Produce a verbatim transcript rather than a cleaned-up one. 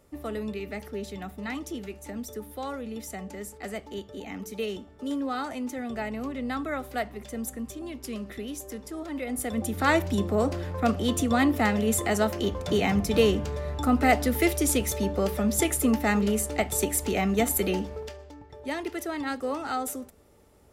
following the evacuation of ninety victims to four relief centres as at eight a m today. Meanwhile, in Terengganu, the number of flood victims continued to increase to two hundred seventy-five people from eighty-one families as of eight a m today, compared to fifty-six people from sixteen families at six p m yesterday. Yang di-Pertuan Agong, Al Sultan